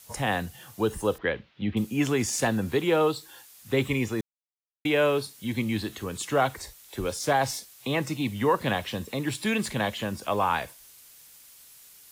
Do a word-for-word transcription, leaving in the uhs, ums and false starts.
ten with Flipgrid. You can easily send them videos. They can easily send videos. You can use it to instruct, to assess, and to keep your connections and your students' connections alive.